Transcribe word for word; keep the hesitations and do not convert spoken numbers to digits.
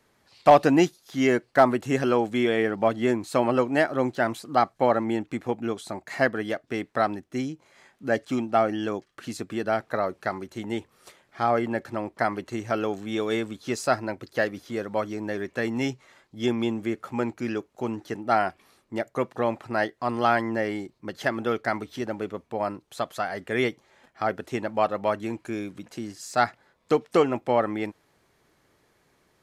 ต่อจากนี้เกี่ยวกับวิธี Hello วี เอ ระบบยืงส่งมาลูกเนี้ยโรงจำสดับปรมีนพิภพลูกสังเกตระยะปีปรามนิติได้จูนดาวลูกพิสพิดากล่าวกับวิธีนี้หายในขนมการวิธี Hello วี เอ วิธีศาสตร์นังปัจจัยวิธีระบบยืงในเรื่องนี้ยืมมินวิคมันคือลูกคนเจนดาเนี่ยกรบกรองภายในออนไลน์ในมาแชร์มาโดยการวิธีนำไปประปอนสับสายไอเกรียหายประเทศในบอร์ดระบบยืงคือวิธีศาสตร์ตุบต้นนังปรมีน